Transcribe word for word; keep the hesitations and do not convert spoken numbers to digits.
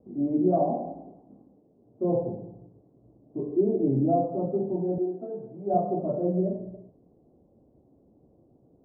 area of surface. तो A area of surface हो गया जी सर, G आपको पता ही है